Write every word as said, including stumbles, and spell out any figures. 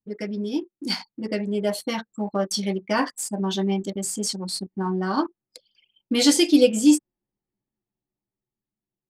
Le cabinet, le cabinet d'affaires pour, heu, tirer les cartes, ça m'a jamais intéressée sur ce plan-là. Mais je sais qu'il existe